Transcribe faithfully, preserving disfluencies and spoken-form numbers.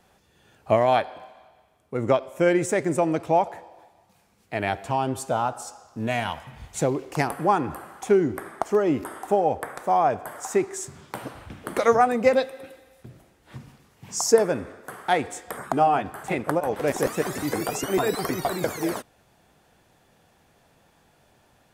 All right, we've got thirty seconds on the clock and our time starts now. So count one, two, three, four, five, six. Got to run and get it. Seven, eight, nine, ten, eleven, twelve, thirteen, fourteen, fifteen, sixteen, seventeen, eighteen, nineteen, twenty.